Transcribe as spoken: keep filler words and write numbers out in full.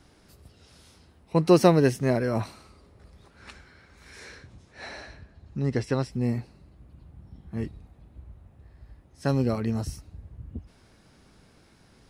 本当寒いですね、あれは。何かしてますね。はい。寒がおります。